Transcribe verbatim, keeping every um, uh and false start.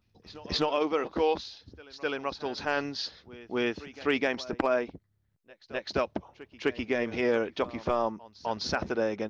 It's not over, of course. Still in Rustal's hands with three games to play. Next up, tricky game here at Jockey Farm on Saturday against